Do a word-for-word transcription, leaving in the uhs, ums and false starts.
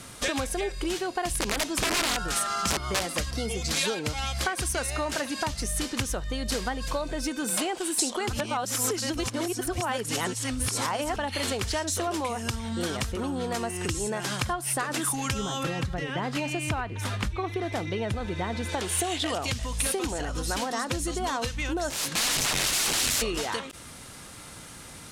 Promoção incrível para a Semana dos Namorados. De dez a quinze de junho, faça suas compras e participe do sorteio de um vale-compras de duzentos e cinquenta reais para presentear o seu amor. Linha feminina, masculina, calçados e uma grande variedade em acessórios. Confira também as novidades para o São João. Semana dos Namorados Ideal. No...